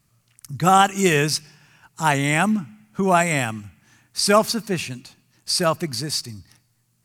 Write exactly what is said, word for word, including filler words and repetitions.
God is, I am who I am, self-sufficient, self-existing.